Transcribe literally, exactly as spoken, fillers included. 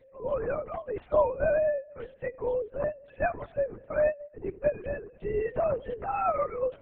vogliono risolvere queste cose, siamo sempre indipendenti dal denaro.